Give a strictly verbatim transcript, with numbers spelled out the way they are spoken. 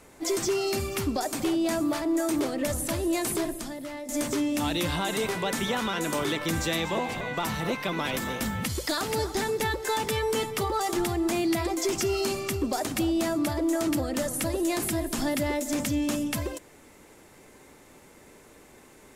जी बतिया मानो मोर सैया सरफराज जी। अरे हर एक बतिया मानबो लेकिन जयबो बाहरे कमाए ले। काम धंधा करे में करो ने लाज जी बतिया मानो मोर सैया सरफराज जी।